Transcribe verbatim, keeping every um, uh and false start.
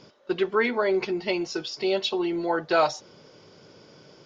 The debris ring contains substantially more dust.